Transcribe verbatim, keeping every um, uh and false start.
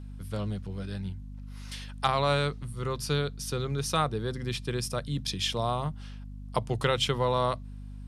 velmi povedený. Ale v roce sedmdesát devět, když čtyři sta i přišla a pokračovala